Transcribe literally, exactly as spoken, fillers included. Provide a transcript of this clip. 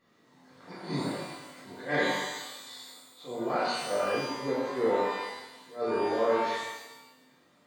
Okay. So last time we went through a rather large